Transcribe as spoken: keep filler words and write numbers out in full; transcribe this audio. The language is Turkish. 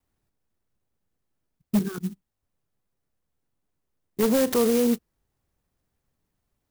Hı hı. Evet, oraya